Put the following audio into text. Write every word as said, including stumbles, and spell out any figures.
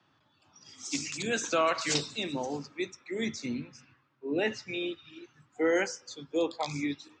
If you start your emails with greetings, let me be the first to welcome you too.